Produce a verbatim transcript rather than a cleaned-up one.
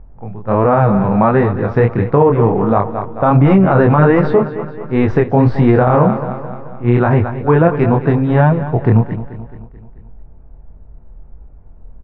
computadoras normales, ya sea escritorio o laptop. También, además de eso, eh, se consideraron eh, las escuelas que no tenían o que no tenían